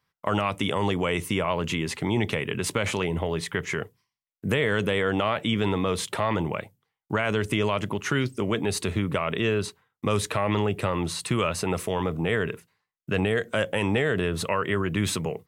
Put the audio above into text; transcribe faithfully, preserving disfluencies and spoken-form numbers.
are not the only way theology is communicated, especially in Holy Scripture. There, they are not even the most common way. Rather, theological truth, the witness to who God is, most commonly comes to us in the form of narrative. The nar- uh, and narratives are irreducible.